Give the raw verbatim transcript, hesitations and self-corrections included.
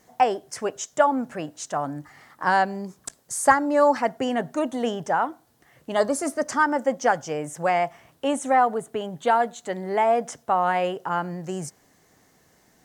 eight, which Dom preached on. Um, Samuel had been a good leader. You know, this is the time of the judges where Israel was being judged and led by um, these